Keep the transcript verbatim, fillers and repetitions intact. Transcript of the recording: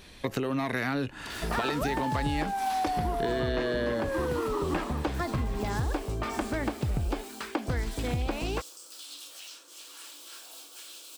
Barcelona, Real, Valencia y compañía. Eh...